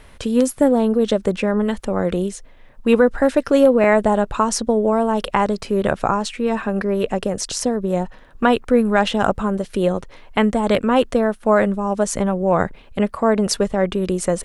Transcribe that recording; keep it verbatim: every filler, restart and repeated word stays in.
To use the language of the German authorities, we were perfectly aware that a possible warlike attitude of Austria-Hungary against Serbia might bring Russia upon the field, and that it might therefore involve us in a war, in accordance with our duties as